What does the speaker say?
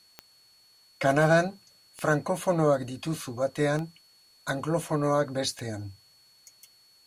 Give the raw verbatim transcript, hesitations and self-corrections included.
Kanadan frankofonoak dituzu batean, anglofonoak bestean.